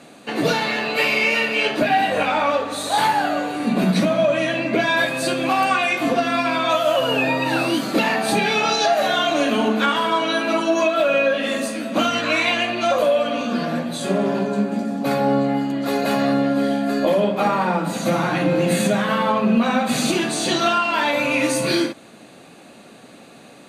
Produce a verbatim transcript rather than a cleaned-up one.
Finally found my future lies.